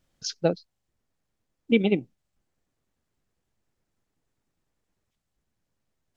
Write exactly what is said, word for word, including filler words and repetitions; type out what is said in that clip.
Scusa, dimmi, dimmi.